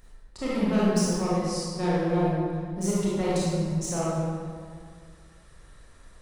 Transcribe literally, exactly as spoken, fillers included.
Taking home Sir Horace very low, as if debating with himself,